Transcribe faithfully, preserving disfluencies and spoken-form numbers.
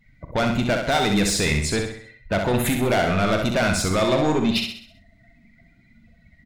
quantità tale di assenze da configurare una latitanza dal lavoro di